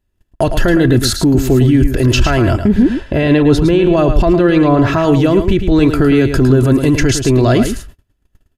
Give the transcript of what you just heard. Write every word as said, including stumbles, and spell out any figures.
alternative school for youth in China. Mm-hmm. And it was made while pondering on how young people in Korea could live an interesting life